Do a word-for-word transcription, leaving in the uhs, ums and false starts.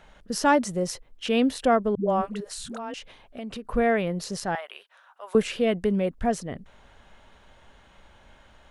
Besides this, James Starr belonged to the Scottish Antiquarian Society, of which he had been made president.